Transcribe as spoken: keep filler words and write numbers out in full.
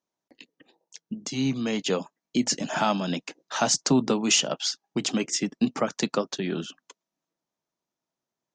D major, its enharmonic, has two double sharps, which makes it impractical to use.